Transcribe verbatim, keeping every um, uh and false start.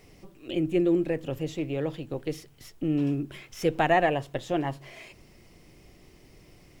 Entiendo un retroceso ideológico, que es mm, separar a las personas.